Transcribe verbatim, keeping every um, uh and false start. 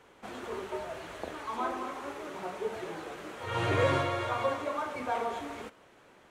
আমার মনে হয় ভাগ্য ছিল সকলকে আমার পিতার অসুখ